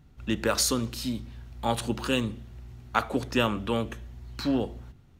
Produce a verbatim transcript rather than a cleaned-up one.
les personnes qui entreprennent à court terme, donc pour